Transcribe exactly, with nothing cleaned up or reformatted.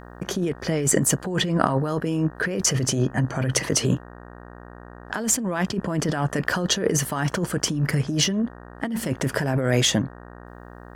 the key it plays in supporting our well-being, creativity, and productivity. Alison rightly pointed out that culture is vital for team cohesion and effective collaboration.